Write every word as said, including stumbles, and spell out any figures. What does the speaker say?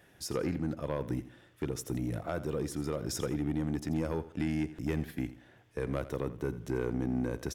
إسرائيل من أراضي فلسطينية. عاد رئيس الوزراء الإسرائيلي بنيامين نتنياهو لينفي ما تردد من